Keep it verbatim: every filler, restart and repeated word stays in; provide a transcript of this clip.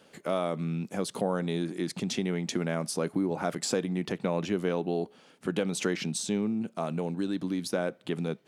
um, House Corrin is, is continuing to announce, like, we will have exciting new technology available for demonstration soon. Uh, no one really believes that, given that